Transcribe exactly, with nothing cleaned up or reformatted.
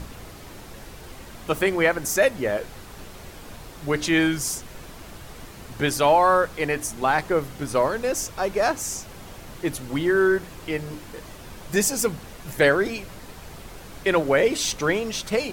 the thing we haven't said yet, which is bizarre in its lack of bizarreness, I guess. It's weird in... This is a very, in a way, strange take